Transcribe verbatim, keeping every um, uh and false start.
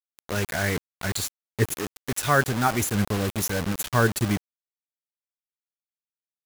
Like, I, I just, it's, it, it's hard to not be cynical, like you said, and it's hard to be